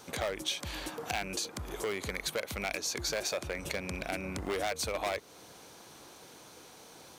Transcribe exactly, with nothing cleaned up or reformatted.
coach, and all you can expect from that is success, I think, and, and we had sort of high